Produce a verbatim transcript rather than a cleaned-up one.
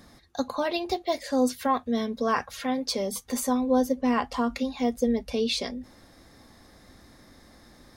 According to Pixels frontman Black Francis, the song was a bad Talking Heads imitation.